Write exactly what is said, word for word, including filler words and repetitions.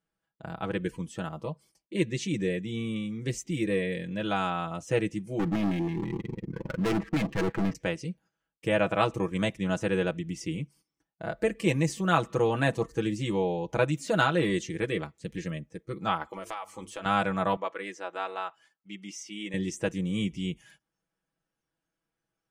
avrebbe funzionato, e decide di investire nella serie tivù di David Fincher e Kevin Spacey, che era tra l'altro un remake di una serie della B B C, eh, perché nessun altro network televisivo tradizionale ci credeva, semplicemente. No, come fa a funzionare una roba presa dalla B B C negli Stati Uniti?